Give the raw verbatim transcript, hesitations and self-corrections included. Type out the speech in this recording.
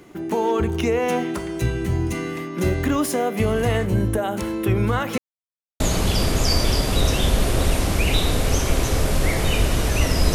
¿Por qué me cruza violenta tu imagen?